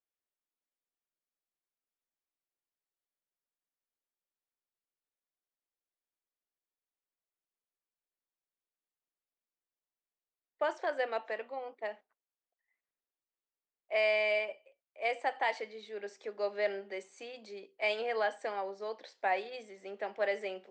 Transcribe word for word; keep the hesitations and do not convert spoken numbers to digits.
Posso fazer uma pergunta? Eh, essa taxa de juros que o governo decide é em relação aos outros países? Então, por exemplo